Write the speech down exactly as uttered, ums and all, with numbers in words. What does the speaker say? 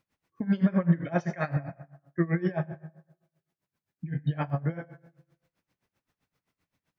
มีบางคนหยุดราชการนะรู้หรือยังหยุดยาวด้วย